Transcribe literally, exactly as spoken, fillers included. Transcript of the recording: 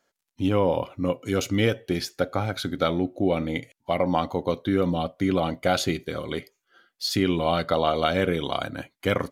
Joo, no jos miettii sitä kahdeksankymmentälukua, niin varmaan koko työmaatilan käsite oli silloin aika lailla erilainen. Kerro